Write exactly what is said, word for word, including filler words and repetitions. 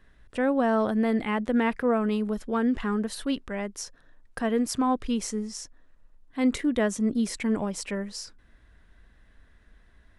Stir well and then add the macaroni with one pound of sweetbreads, cut in small pieces, and two dozen Eastern oysters.